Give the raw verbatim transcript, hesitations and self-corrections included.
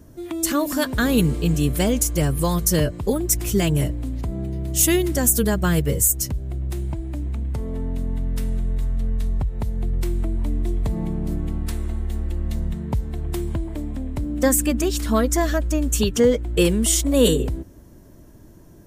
Tauche ein in die Welt der Worte und Klänge. Schön, dass du dabei bist. Das Gedicht heute hat den Titel Im Schnee.